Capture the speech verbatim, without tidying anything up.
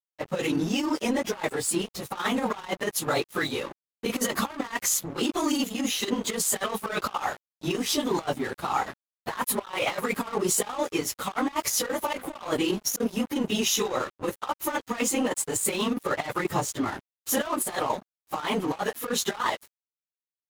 by putting you in the driver's seat to find a ride that's right for you. Because at CarMax, we believe you shouldn't just settle for a car. You should love your car. That's why every car we sell is CarMax certified quality, so you can be sure, with upfront pricing that's the same for every customer. So don't settle. Find love at first drive.